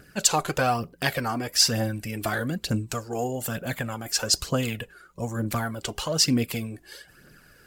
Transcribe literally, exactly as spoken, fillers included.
I talk about economics and the environment and the role that economics has played over environmental policymaking.